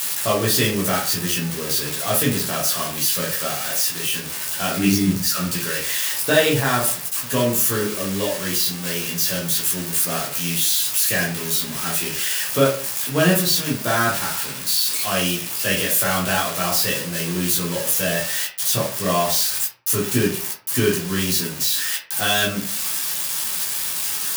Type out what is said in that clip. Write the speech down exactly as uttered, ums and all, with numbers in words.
like we're seeing with Activision Blizzard. I think it's about time we spoke about Activision, at least mm-hmm. to some degree. They have gone through a lot recently in terms of all of that abuse, scandals and what have you. But whenever something bad happens, that is they get found out about it and they lose a lot of their top brass for good good reasons. Um,